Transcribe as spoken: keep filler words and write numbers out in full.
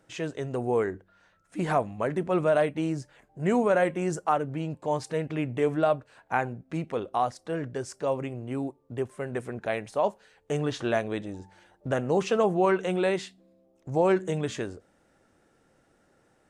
fishes in the world. We have multiple varieties, new varieties are being constantly developed, and people are still discovering new different different kinds of English languages. The notion of world English, world Englishes.